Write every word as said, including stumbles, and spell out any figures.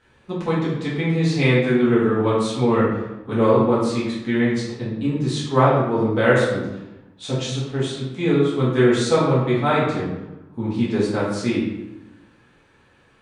The point of dipping his hand in the river once more, when all at once he experienced an indescribable embarrassment, such as a person feels when there is someone behind him whom he does not see.